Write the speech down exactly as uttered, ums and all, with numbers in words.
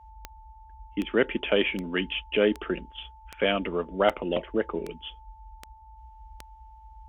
His reputation reached J. Prince, founder of Rap-A-Lot Records.